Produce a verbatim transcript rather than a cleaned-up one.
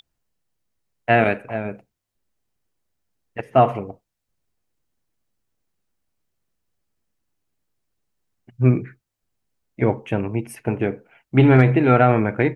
Evet, evet. Estağfurullah. Hı, yok canım, hiç sıkıntı yok. Bilmemek değil, öğrenmemek ayıp.